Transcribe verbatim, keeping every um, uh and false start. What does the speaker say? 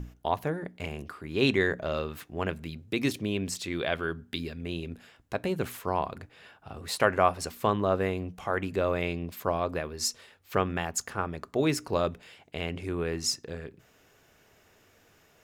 author and creator of one of the biggest memes to ever be a meme, Pepe the Frog, uh, who started off as a fun-loving, party-going frog that was from Matt's comic Boys Club, and who was... Uh,